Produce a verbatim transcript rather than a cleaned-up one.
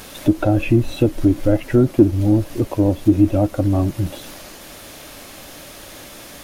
Tokachi Subprefecture to the north across the Hidaka Mountains.